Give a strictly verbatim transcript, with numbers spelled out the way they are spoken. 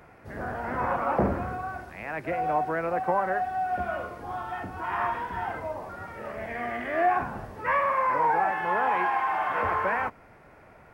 And again over into the corner.